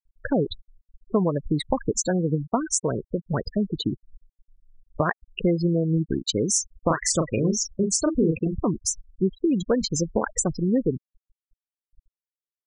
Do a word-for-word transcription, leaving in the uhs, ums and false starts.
coat from one of whose pockets dangled a vast length of white handkerchief. Black cozy knee breeches, black stockings, and stumpy-looking pumps, with huge bunches of black satin ribbon.